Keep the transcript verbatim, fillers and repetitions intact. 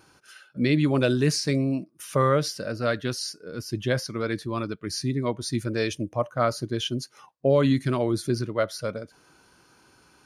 Maybe you want to listen first, as I just uh, suggested already, to one of the preceding Open Sea Foundation podcast editions, or you can always visit the website at